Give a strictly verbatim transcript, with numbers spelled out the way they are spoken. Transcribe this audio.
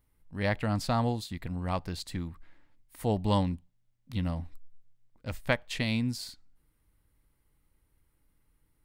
reactor ensembles. You can route this to full-blown, you know, effect chains.